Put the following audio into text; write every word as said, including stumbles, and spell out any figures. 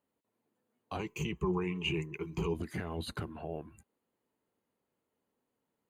I keep arranging until the cows come home.